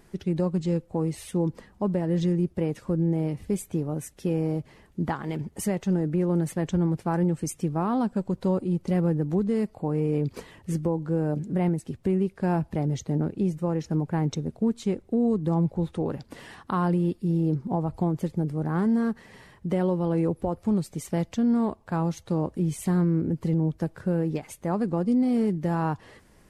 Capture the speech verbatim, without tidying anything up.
događaje koji su obeležili prethodne festivalske dane. Svečano je bilo na svečanom otvaranju festivala, kako to i treba da bude, koje je zbog vremenskih prilika premešteno iz dvorišta Mokranjčeve kuće u Dom kulture. Ali i ova koncertna dvorana delovalo je u potpunosti svečano, kao što i sam trenutak jeste. Ove godine da